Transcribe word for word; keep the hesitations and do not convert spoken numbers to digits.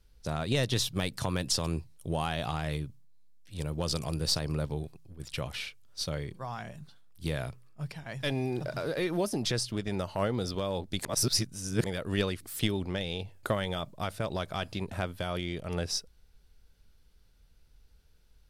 Uh, yeah, just make comments on why I, you know, wasn't on the same level with Josh. So right, yeah, okay. And uh, it wasn't just within the home as well, because this is the thing that really fueled me growing up. I felt like I didn't have value unless